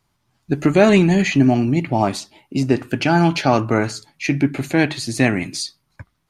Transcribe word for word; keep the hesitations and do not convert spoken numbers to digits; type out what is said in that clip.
The prevailing notion among midwives is that vaginal childbirths should be preferred to caesareans.